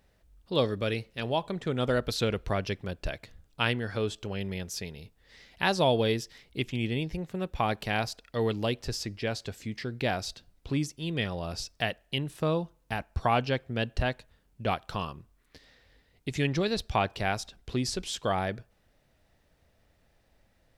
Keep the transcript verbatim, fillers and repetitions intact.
Hello everybody, and welcome to another episode of Project MedTech. I'm your host, Dwayne Mancini. As always, if you need anything from the podcast or would like to suggest a future guest, please email us at info at project medtech dot com. If you enjoy this podcast, please subscribe